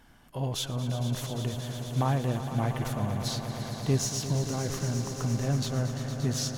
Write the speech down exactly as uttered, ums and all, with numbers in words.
Also known for the MyLab microphones. This small diaphragm condenser is